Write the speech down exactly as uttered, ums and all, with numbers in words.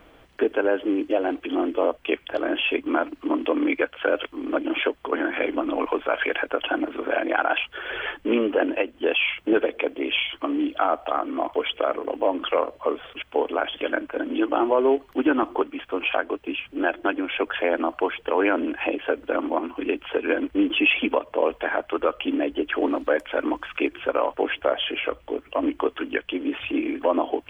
kötelezni jelen pillanatban a képtelenség, mert mondom még egyszer, nagyon sok olyan hely van, ahol hozzáférhetetlen ez az eljárás. Minden egyes növekedés, ami átállna a postáról a bankra, az spórlást jelentene nyilvánvaló. Ugyanakkor biztonságot is, mert nagyon sok helyen a posta olyan helyzetben van, hogy egyszerűen nincs is hivatal, tehát oda kimegy egy hónapban egyszer, max. Kétszer a postás, és akkor amikor tudja, kiviszi, van ahol